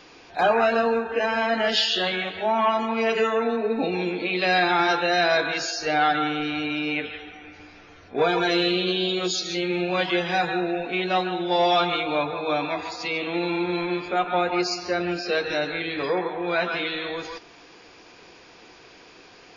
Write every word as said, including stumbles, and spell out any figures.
أَوَلَوْ كَانَ الشَّيْطَانُ يَدْعُوهُمْ إِلَىٰ عَذَابِ السَّعِيرِ وَمَن يُسْلِمْ وَجْهَهُ إِلَى اللَّهِ وَهُوَ مُحْسِنٌ فَقَدِ اسْتَمْسَكَ بِالْعُرْوَةِ الْوُثْقَىٰ